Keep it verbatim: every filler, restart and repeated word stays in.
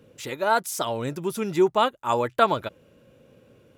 सुशेगाद सावळेंत बसून जेवपाक आवडटा म्हाका.